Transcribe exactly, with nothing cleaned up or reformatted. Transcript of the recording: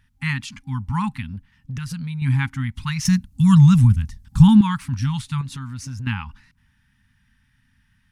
etched, or broken doesn't mean you have to replace it or live with it. Call Mark from Jewel Stone Services now.